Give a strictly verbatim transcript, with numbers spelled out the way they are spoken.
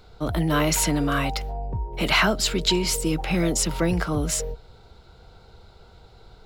and niacinamide. It helps reduce the appearance of wrinkles